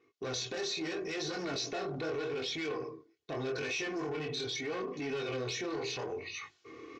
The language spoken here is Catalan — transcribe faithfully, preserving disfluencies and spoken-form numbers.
L'espècie és en estat de regressió per la creixent urbanització i degradació dels sòls.